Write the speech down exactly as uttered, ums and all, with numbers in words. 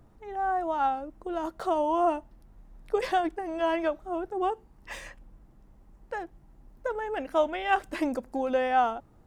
ไม่ได้ว่ะกูรักเขาอ่ะกูอยากแต่งงานกับเขาแต่ว่าแต่ทำไมเหมือนเขาไม่อยากแต่งกับกูเลยอ่ะ